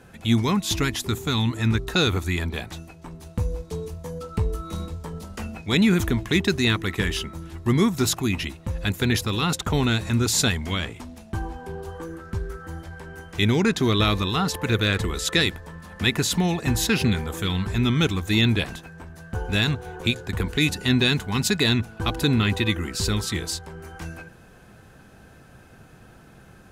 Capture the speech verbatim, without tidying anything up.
you won't stretch the film in the curve of the indent. When you have completed the application, remove the squeegee and finish the last corner in the same way. In order to allow the last bit of air to escape, make a small incision in the film in the middle of the indent. Then heat the complete indent once again up to ninety degrees Celsius.